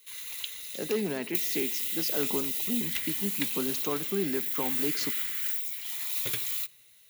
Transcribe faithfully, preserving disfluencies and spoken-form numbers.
In the United States, this Algonquian-speaking people historically lived from Lake Superior